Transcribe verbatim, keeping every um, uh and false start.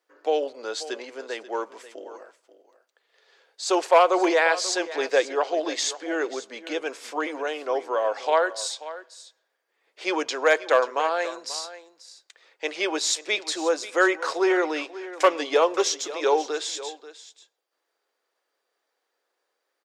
boldness than even they were before. So, Father, we ask simply that your Holy Spirit would be given free rein over our hearts. He would direct our minds, and he would speak to us very clearly from the youngest to the oldest.